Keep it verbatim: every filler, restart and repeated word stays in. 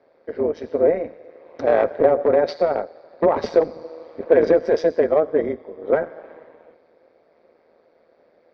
O Citroën é, por esta doação de trezentos e sessenta e nove veículos, né?